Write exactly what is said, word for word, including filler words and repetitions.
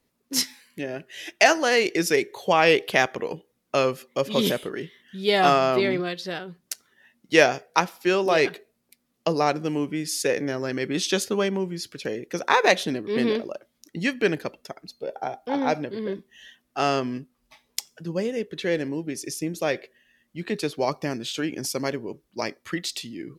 Yeah. L A is a quiet capital of, of Hotepery. Yeah, um, very much so. Yeah. I feel like yeah. a lot of the movies set in L A, maybe it's just the way movies portray it. Because I've actually never mm-hmm. been to L A. You've been a couple times, but I, mm-hmm. I've never mm-hmm. been. Um, the way they portray it in movies, it seems like you could just walk down the street and somebody will like preach to you